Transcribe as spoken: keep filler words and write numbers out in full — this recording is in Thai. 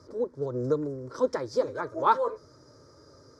พูดวนมึงเข้าใจเหี้ยอะไรยากวะ